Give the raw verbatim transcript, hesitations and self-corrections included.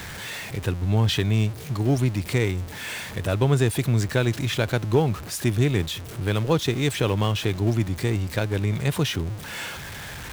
את אלבומו השני, Groovy Decay. את האלבום הזה הפיק מוזיקלית איש להקת גונג, סטיב הילג', ולמרות שאי אפשר לומר שגרובי דיקיי היכה גלים איפשהו,